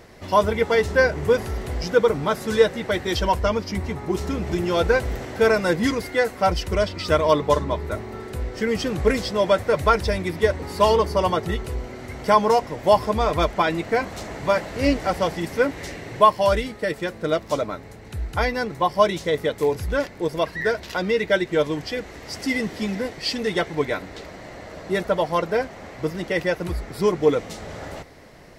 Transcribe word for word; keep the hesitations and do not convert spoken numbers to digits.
Hozirgi paytda biz juda bir mas'uliyatli paytda yashamoqdamiz, chunki butun dunyoda koronavirusga qarshi kurash ishlari olib borilmoqda. Shuning uchun birinchi navbatda barchangizga sog'lik, salomatlik, kamroq vahima va panika va eng asosiysi bahoriy kayfiyat tilab qolaman. Aynan bahoriy kayfiyat to'g'risida o'z vaqtida amerikalik yozuvchi Stephen Kingning shunday gapi bo'lgan. Erta bahorda bizning kayfiyatimiz zo'r bo'lib,